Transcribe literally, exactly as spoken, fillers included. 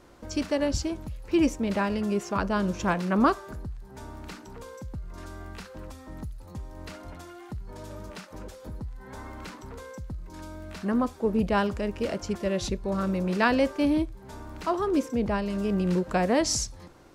अच्छी तरह से। फिर इसमें डालेंगे स्वादानुसार नमक, नमक को भी डाल करके अच्छी तरह से पोहा में मिला लेते हैं। अब हम इसमें डालेंगे नींबू का रस।